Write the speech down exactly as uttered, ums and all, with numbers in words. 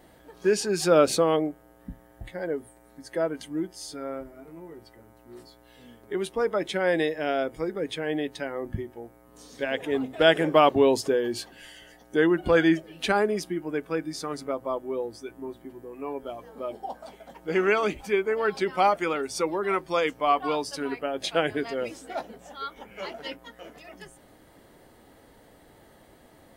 This is a song, kind of, it's got its roots, uh, I don't know where it's got its roots. It was played by China, uh, played by Chinatown people back in back in Bob Wills days. They would play these, Chinese people, they played these songs about Bob Wills that most people don't know about, but they really did, they weren't too popular, so we're going to play Bob Wills tune about Chinatown.